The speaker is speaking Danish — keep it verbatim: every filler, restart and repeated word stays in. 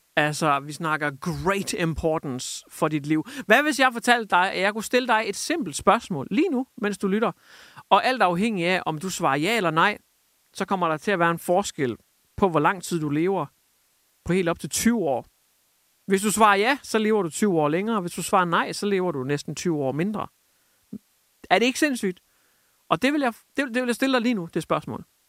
Altså, vi snakker great importance for dit liv. Hvad hvis jeg fortalte dig, at jeg kunne stille dig et simpelt spørgsmål lige nu, mens du lytter? Og alt afhængig af, om du svarer ja eller nej, så kommer der til at være en forskel på, hvor lang tid du lever. På helt op til tyve år. Hvis du svarer ja, så lever du tyve år længere. Hvis du svarer nej, så lever du næsten tyve år mindre. Er det ikke sindssygt? Og det vil jeg, det vil, det vil jeg stille dig lige nu, det spørgsmål.